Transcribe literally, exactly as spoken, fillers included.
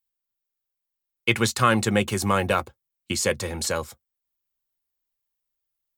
It was time to make his mind up, he said to himself.